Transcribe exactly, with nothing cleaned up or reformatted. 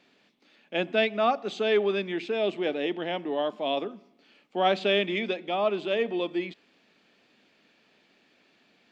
And think not to say within yourselves, we have Abraham to our father. For I say unto you that God is able of these